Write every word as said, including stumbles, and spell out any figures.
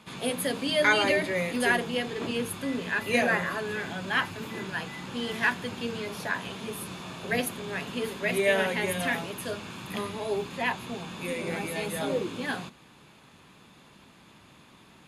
And to be a leader, like you got to be able to be a student. I feel yeah. like I learned a lot from him. Like, he didn't have to give me a shot in his restaurant. His restaurant yeah, has yeah. turned into a whole platform. Yeah, yeah, you know yeah, yeah. So, yeah.